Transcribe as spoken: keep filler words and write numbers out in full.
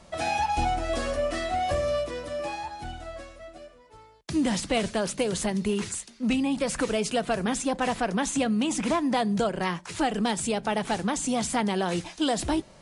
Desperta els teus sentits. Vine i descobreix la farmàcia parafarmàcia més gran d'Andorra. Farmàcia parafarmàcia Sant Eloi. L'espai...